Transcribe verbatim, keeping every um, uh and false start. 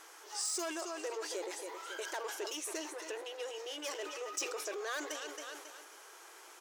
Solo de mujeres. Estamos felices, nuestros niños y niñas del Club Chico Fernández.